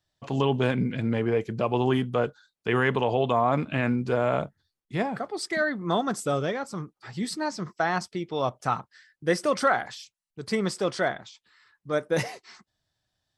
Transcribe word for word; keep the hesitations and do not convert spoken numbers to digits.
a little bit and, and maybe they could double the lead, but they were able to hold on. And uh, yeah, a couple scary moments though. They got some, Houston has some fast people up top. They still trash. The team is still trash, but they,